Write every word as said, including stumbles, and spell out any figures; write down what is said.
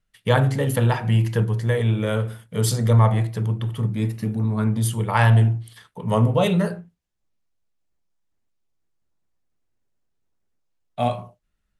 يعني تلاقي الفلاح بيكتب، وتلاقي ال- استاذ الجامعه بيكتب، والدكتور بيكتب، والمهندس والعامل. ما الموبايل ده. اه